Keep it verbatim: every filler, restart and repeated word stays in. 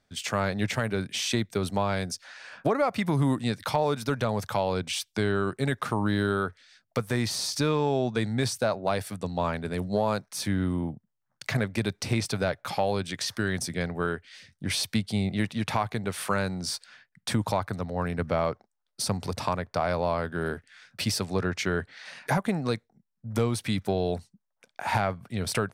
trying, you're trying to shape those minds. What about people who, you know, college, they're done with college, they're in a career, but they still, they miss that life of the mind and they want to kind of get a taste of that college experience again, where you're speaking, you're, you're talking to friends two o'clock in the morning about some platonic dialogue or piece of literature. How can like those people have, you know, start